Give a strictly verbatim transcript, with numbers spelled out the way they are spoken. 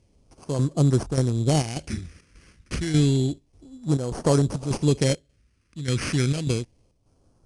from understanding that to, you know, starting to just look at, you know, sheer numbers.